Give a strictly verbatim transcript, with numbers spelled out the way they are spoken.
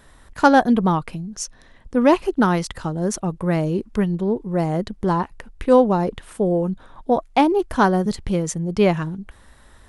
Colour and markings. The recognised colours are grey, brindle, red, black, pure white, fawn, or any colour that appears in the Deerhound.